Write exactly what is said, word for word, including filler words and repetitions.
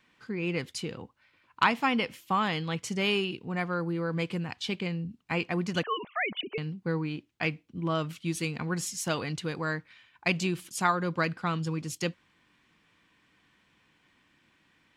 creative too. I find it fun. Like today, whenever we were making that chicken, I, I we did like chicken where we, I love using, and we're just so into it, where I do sourdough breadcrumbs and we just dip